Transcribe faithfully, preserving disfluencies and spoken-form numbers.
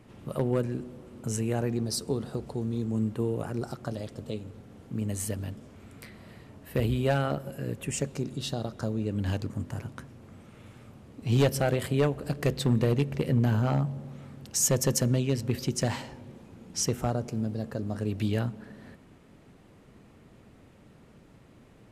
وأول زيارة لمسؤول حكومي منذ على الأقل عقدين من الزمن، فهي تشكل إشارة قوية من هذا المنطلق. هي تاريخية وأكدتم ذلك لأنها ستتميز بافتتاح سفارة المملكة المغربية